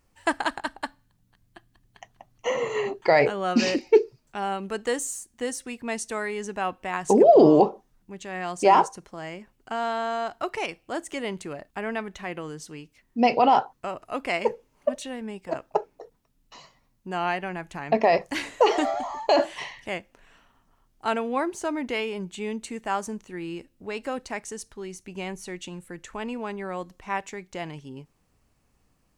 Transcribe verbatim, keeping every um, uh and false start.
Great. I love it. Um, but this this week my story is about basketball, Ooh. which I also yeah. used to play. Uh, okay, let's get into it. I don't have a title this week. Make one up. Oh, okay. What should I make up? No, I don't have time. Okay. Okay. On a warm summer day in June two thousand three, Waco, Texas police began searching for twenty-one-year-old Patrick Dennehy.